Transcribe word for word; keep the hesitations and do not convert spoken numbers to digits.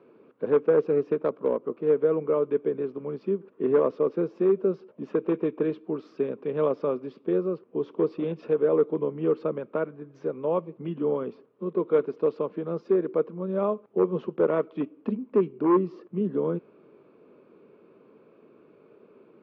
refere-se à receita própria, o que revela um grau de dependência do município em relação às receitas de setenta e três por cento. Em relação às despesas, os quocientes revelam economia orçamentária de dezenove milhões. No tocante à situação financeira e patrimonial, houve um superávit de trinta e dois milhões.